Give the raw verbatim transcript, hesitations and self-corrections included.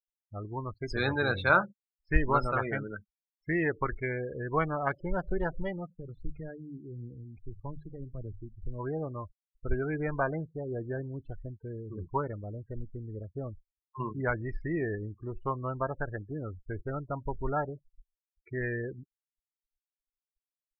Algunos sí. ¿Se venden allá? Sí, bueno, no sabía, la gente, sí, porque, eh, bueno, aquí en Asturias menos, pero sí que hay, en, en Gijón sí que hay un par de sitios, en Oviedo no, pero yo vivía en Valencia y allí hay mucha gente mm. de fuera, en Valencia hay mucha inmigración, mm. y allí sí, eh, incluso no embarazos argentinos, se hicieron tan populares que